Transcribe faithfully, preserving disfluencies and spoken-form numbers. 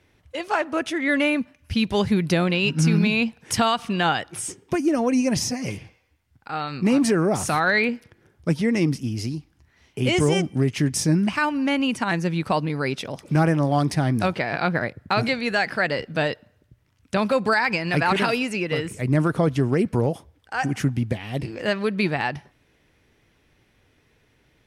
If I butcher your name, people who donate to mm-hmm. me, tough nuts. But, you know, what are you going to say? Um, Names are rough. Sorry. Like, your name's easy. April Is it, Richardson. How many times have you called me Rachel? Not in a long time, though. Okay, okay. I'll no. give you that credit, but don't go bragging about how easy it look, is. I never called you Rapril, uh, which would be bad. That would be bad.